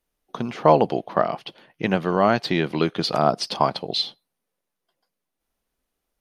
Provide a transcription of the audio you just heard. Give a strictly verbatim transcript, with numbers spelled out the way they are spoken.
Controllable craft in a variety of LucasArts titles.